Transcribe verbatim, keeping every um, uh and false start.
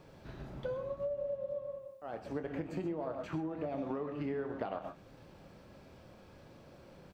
All right, so we're going to continue our tour down the road here. We've got our